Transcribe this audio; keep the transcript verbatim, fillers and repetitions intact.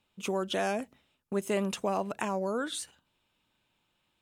Georgia within twelve hours.